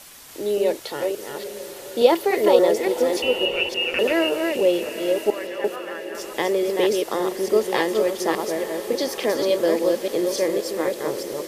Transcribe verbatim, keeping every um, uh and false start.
New York Times. The effort known as Google's Underweight and is based on Google's Android software, which is currently available in certain smartphones.